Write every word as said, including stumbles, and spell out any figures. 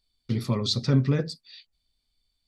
follows a template.